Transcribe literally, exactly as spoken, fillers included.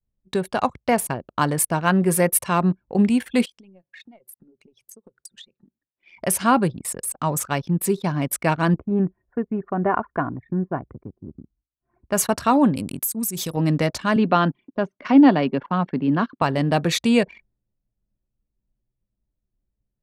dürfte auch deshalb alles daran gesetzt haben, um die Flüchtlinge schnellstmöglich zurückzuschicken. Es habe, hieß es, ausreichend Sicherheitsgarantien für sie von der afghanischen Seite gegeben. Das Vertrauen in die Zusicherungen der Taliban, dass keinerlei Gefahr für die Nachbarländer bestehe,